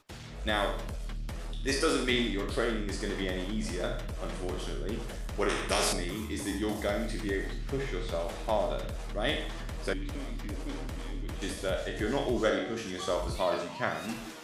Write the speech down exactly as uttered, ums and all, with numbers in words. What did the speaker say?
Now, this doesn't mean that your training is going to be any easier, unfortunately. What it does mean is that you're going to be able to push yourself harder, right? So, which is that if you're not already pushing yourself as hard as you can,